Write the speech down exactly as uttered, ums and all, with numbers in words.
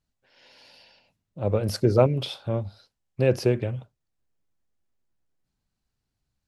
Aber insgesamt, ja. Ne, erzähl gerne.